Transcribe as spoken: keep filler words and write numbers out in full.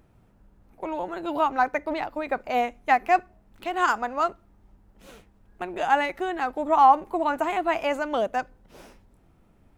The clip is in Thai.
กูรู้ว่ามันคือความรักแต่กูไม่อยากคุยกับเออยากแค่แค่ถามมันว่ามันเกิดอะไรขึ้นอ่ะกูพร้อมกูพร้อมจะให้อภัยเอเสมอแต่